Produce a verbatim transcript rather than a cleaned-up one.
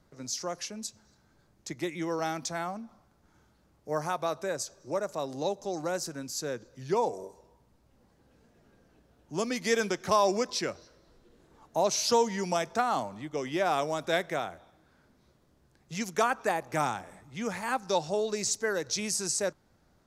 of instructions to get you around town? Or how about this? What if a local resident said, yo, let me get in the car with you. I'll show you my town. You go, yeah, I want that guy. You've got that guy. You have the Holy Spirit. Jesus said,